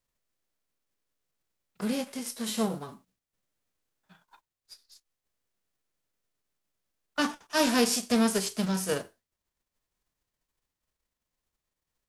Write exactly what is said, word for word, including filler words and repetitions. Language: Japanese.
グレーテストショーマン。あ、はいはい、知ってます、知ってます。